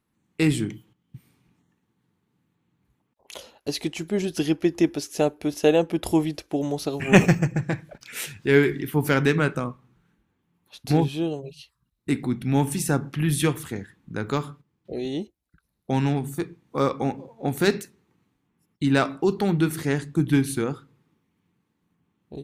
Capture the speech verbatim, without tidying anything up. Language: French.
et je. Est-ce que tu peux juste répéter parce que c'est un peu, ça allait un peu trop vite pour mon cerveau là. Et, Il faut faire des maths, hein. Je te Mon, jure, mec. écoute, mon fils a plusieurs frères, d'accord? Oui. On en fait, euh, en, en fait, il a autant de frères que de sœurs.